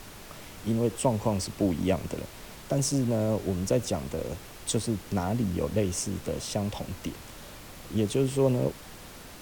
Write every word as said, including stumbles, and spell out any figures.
因为状况是不一样的了。但是呢，我们在讲的就是哪里有类似的相同点，也就是说呢，